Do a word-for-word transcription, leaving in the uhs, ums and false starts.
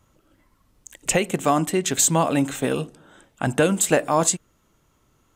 Take advantage of SmartLink Fill and don't let R T